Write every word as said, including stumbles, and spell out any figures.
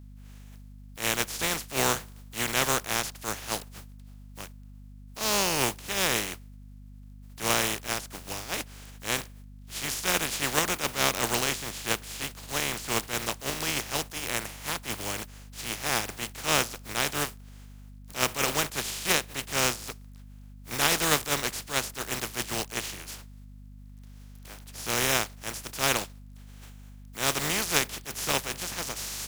And it stands for You Never Asked for Help. Like, okay. Do I ask why? And she said, and she wrote it about a relationship she claims to have been the only healthy and happy one she had because neither of, uh, but it went to shit because neither of them expressed their individual issues. Gotcha. So yeah, hence the title. Now the music itself, it just has a